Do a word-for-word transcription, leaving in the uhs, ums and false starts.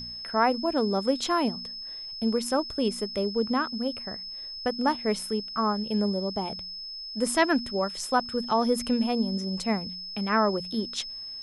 cried, "What a lovely child!" and were so pleased that they would not wake her, but let her sleep on in the little bed. The seventh dwarf slept with all his companions in turn, an hour with each.